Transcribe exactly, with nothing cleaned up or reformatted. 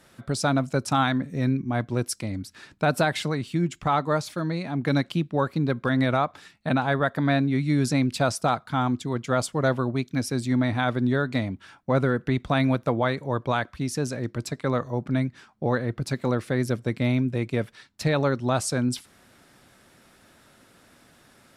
percent of the time in my Blitz games. That's actually huge progress for me. I'm going to keep working to bring it up, and I recommend you use aim chess dot com to address whatever weaknesses you may have in your game, whether it be playing with the white or black pieces, a particular opening, or a particular phase of the game. They give tailored lessons.